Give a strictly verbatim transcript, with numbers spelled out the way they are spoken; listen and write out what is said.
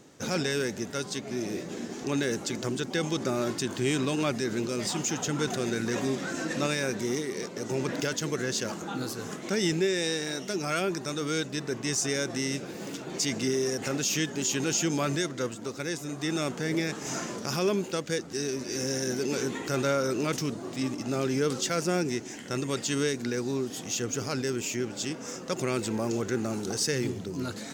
할래외 기타 찍기 오늘 즉 담자 때보다 지 뒤에 롱아데 링가 심슈 첨베톤에 레고 나야게 공부 개첨버려샤 다 이내 딱 가랑 단도 왜 디디세야 디 지게 단도 슈 슈노 슈 만데부터 그래서 디나 팽에 할람 답에 단다 나투 나리여 차상기 단도 버지베 레고 셔셔 할레베 슈브지 다 그런 좀 망고들 남자 세유도